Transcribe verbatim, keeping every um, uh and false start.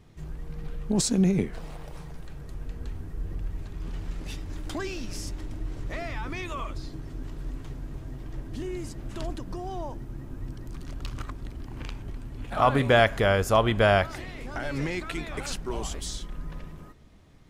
What's in here? Please! Hey, amigos! Please, don't go! I'll be back, guys. I'll be back. I am making explosives.